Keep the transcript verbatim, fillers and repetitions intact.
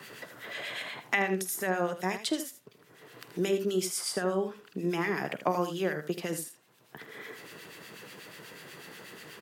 And so that just made me so mad all year because